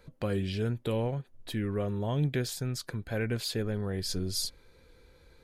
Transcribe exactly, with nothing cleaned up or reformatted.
by Gentoo to run long-distance competitive sailing races.